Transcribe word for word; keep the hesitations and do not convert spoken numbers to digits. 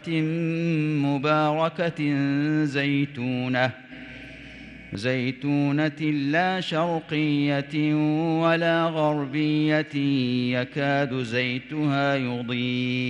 مباركة زيتونة زيتونة لا شرقية ولا غربية يكاد زيتها يضيء